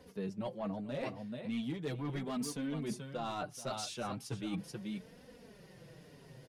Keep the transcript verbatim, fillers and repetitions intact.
if there's not one on there, on there. near you. There will be one soon with uh, such um, severe severe